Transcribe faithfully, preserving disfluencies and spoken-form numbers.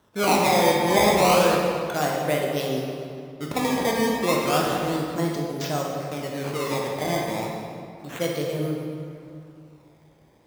cried Fred again. He planted himself in the middle of the bed. He said to him,